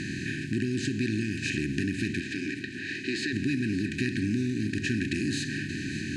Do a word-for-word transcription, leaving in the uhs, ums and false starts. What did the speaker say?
would also be largely benefited from it. He said women would get more opportunities